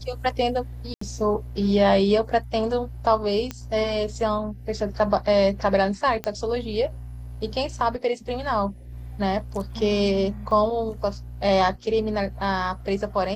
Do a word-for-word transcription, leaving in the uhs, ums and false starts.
que eu pretendo isso. E aí eu pretendo, talvez, é, ser um pessoa de traba é, trabalhar nessa área, toxicologia, e quem sabe perícia criminal, né? Porque como é, a, criminal, a presa forense